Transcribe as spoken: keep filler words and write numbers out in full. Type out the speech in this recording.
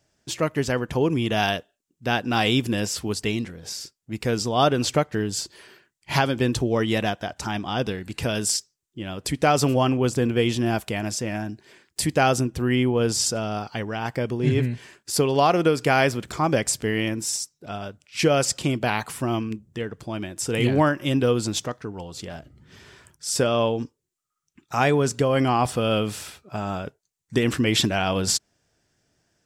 instructors ever told me that that naiveness was dangerous, because a lot of instructors haven't been to war yet at that time either, because, you know, two thousand one was the invasion of Afghanistan. two thousand three was uh, Iraq, I believe. Mm-hmm. So a lot of those guys with combat experience uh, just came back from their deployment. So they yeah. weren't in those instructor roles yet. So I was going off of uh, the information that I was